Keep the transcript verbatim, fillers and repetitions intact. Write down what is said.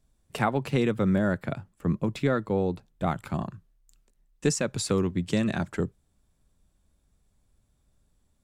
Cavalcade of America from O T R gold dot com. This episode will begin after